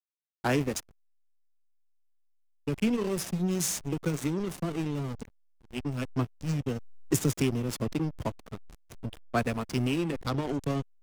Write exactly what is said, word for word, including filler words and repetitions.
Eiweiß. Gino Rossinis L'occasione fa il ladro. Gelegenheit macht Diebe ist das Thema des heutigen Podcasts. Und bei der Matinee in der Kammeroper